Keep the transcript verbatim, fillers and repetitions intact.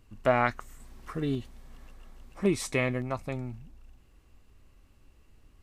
back, pretty, pretty standard, nothing